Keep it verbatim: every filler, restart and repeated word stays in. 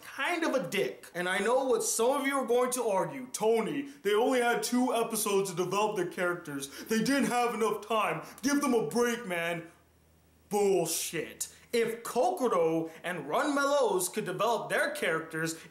kind of a dick. And I know what some of you are going to argue. Tony, they only had two episodes to develop their characters. They didn't have enough time. Give them a break, man. Bullshit. If Kokoro and Run Mellows could develop their characters